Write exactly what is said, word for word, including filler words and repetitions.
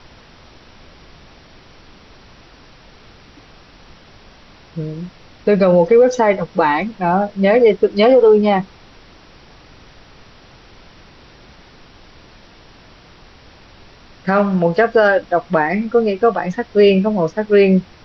Ừ. Tôi cần một cái website độc bản đó, nhớ cho nhớ cho tôi nha. Không, một chapter độc bản có nghĩa có bản sắc riêng, có màu sắc riêng.